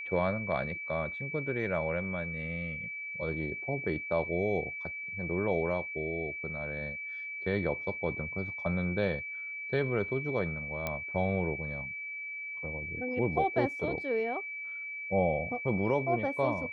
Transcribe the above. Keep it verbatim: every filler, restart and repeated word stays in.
좋아하는 거 아니까 친구들이랑 오랜만에 어디 펍에 있다고 같이 그냥 놀러 오라고 그날에 계획이 없었거든. 그래서 갔는데 테이블에 소주가 있는 거야. 병으로 그냥. 그래가지고 여기 그걸 먹고 펍에 있더라고. 소주요? 어, 펍, 그걸 펍에 소주 물어보니까